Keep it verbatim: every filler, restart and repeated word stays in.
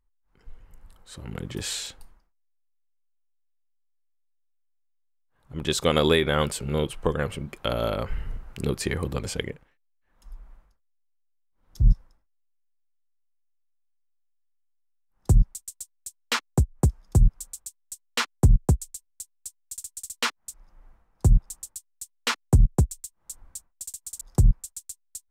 So I'm gonna just, I'm just gonna lay down some notes, program some uh, notes here. Hold on a second.